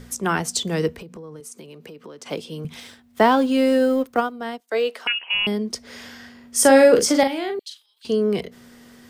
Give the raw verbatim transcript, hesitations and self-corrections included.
It's nice to know that people are listening and people are taking value from my free content. So today I'm talking